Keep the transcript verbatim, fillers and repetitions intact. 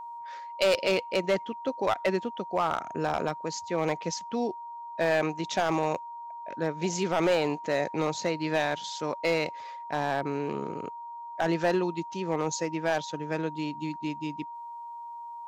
E, e, ed, è tutto qua, ed è tutto qua la, la questione, che se tu ehm, diciamo visivamente non sei diverso e ehm, a livello uditivo non sei diverso, a livello di, di, di, di, di